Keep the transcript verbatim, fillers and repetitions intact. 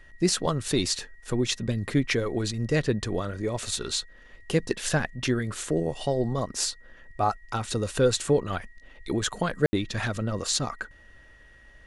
This one feast, for which the Benkucha was indebted to one of the officers, kept it fat during four whole months, but after the first fortnight it was quite ready to have another suck.